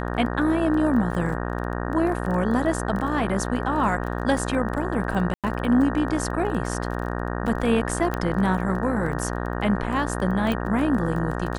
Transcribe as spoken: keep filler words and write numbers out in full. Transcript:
and I am your mother. Wherefore let us abide as we are, lest your brother come back and we be disgraced. But they accepted not her words, and passed the night wrangling with each